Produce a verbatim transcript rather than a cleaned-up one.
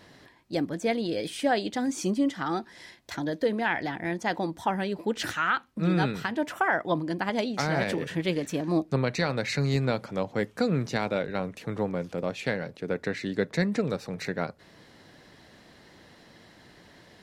眼部间里需要一张行军床，躺着对面，两人再给我们泡上一壶茶，你呢盘着串儿，我们跟大家一起来主持这个节目。哎、那么这样的声音呢，可能会更加的让听众们得到渲染，觉得这是一个真正的松弛感。